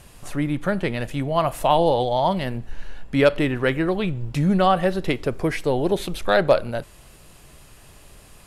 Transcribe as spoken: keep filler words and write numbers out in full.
three D printing. And if you want to follow along and be updated regularly, do not hesitate to push the little subscribe button. That